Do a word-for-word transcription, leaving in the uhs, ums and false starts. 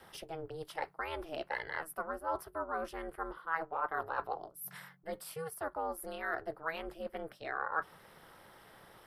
Michigan Beach at Grand Haven as the result of erosion from high water levels. The two circles near the Grand Haven Pier are